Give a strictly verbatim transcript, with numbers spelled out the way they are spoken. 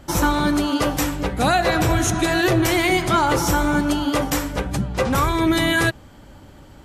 आसानी करे मुश्किल में आसानी।